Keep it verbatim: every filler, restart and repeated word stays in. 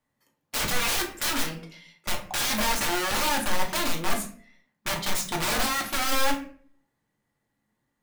So you find that all those other things are just water for